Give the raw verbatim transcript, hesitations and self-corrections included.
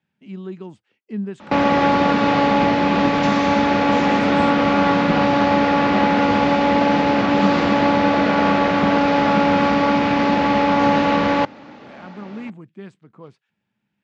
illegals in this I'm going to leave with this because